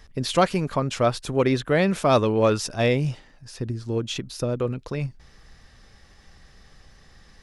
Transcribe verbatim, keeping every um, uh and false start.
In striking contrast to what his grandfather was, eh? said his lordship sardonically.